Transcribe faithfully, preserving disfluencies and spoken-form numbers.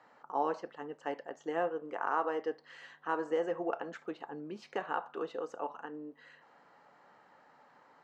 auch. Ich habe lange Zeit als Lehrerin gearbeitet, habe sehr, sehr hohe Ansprüche an mich gehabt, durchaus auch an